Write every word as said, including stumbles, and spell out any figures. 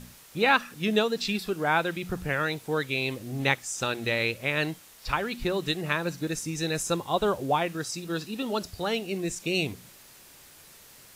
Yeah, you know the Chiefs would rather be preparing for a game next Sunday, and Tyreek Hill didn't have as good a season as some other wide receivers, even once playing in this game.